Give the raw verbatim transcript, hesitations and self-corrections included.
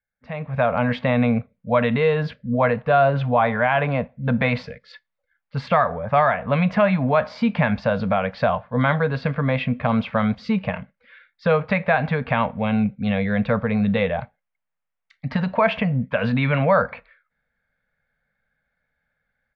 tank without understanding what it is, what it does, why you're adding it, the basics. To start with, all right, let me tell you what C Chem says about Excel. Remember, this information comes from C Chem. So take that into account when, you know, you're interpreting the data. To the question, does it even work?